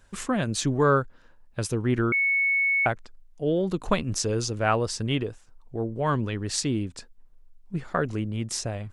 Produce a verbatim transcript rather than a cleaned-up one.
friends who were, as the reader expected, old acquaintances of Alice and Edith, were warmly received, we hardly need say.